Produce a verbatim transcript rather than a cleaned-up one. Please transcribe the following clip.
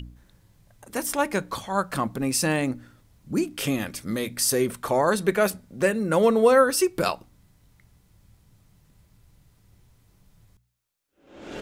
That's like a car company saying, we can't make safe cars because then no one will wear a seatbelt.